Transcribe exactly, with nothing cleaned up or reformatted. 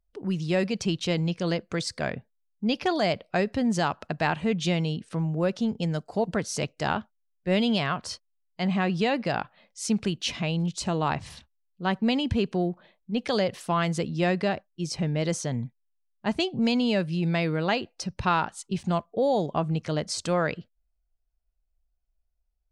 with yoga teacher Nicolette Briscoe. Nicolette opens up about her journey from working in the corporate sector, burning out, and how yoga simply changed her life. Like many people, Nicolette finds that yoga is her medicine. I think many of you may relate to parts, if not all, of Nicolette's story.